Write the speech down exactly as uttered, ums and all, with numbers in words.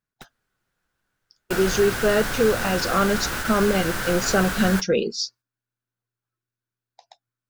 It is referred to as honest comment in some countries.